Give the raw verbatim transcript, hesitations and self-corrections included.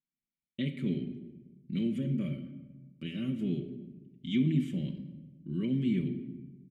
Echo, November, Bravo, Uniform, Romeo.